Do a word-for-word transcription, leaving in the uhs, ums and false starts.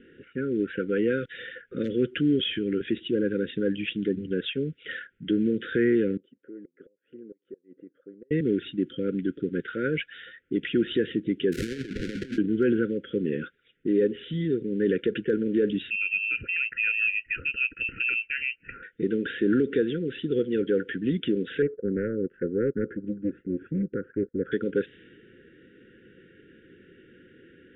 au Savoyard, un retour sur le Festival international du film d'animation, de montrer un petit peu les grands films qui avaient été primés, mais aussi des programmes de court-métrage, et puis aussi à cette occasion, de nouvelles avant-premières. Et Annecy, on est la capitale mondiale du cinéma. Et donc c'est l'occasion aussi de revenir vers le public, et on sait qu'on a au Savoie un public de cinéphiles, parce que la fréquentation